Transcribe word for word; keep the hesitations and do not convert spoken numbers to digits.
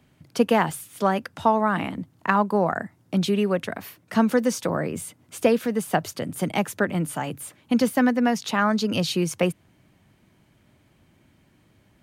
To guests like Paul Ryan, Al Gore, and Judy Woodruff, come for the stories, stay for the substance and expert insights into some of the most challenging issues faced.